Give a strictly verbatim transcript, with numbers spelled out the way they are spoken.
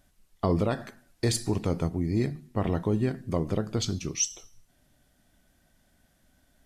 El drac és portat avui dia per la Colla del Drac de Sant Just.